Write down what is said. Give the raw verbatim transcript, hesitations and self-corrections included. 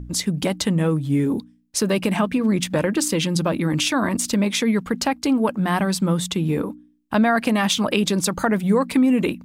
who get to know you, so they can help you reach better decisions about your insurance to make sure you're protecting what matters most to you. American National agents are part of your community,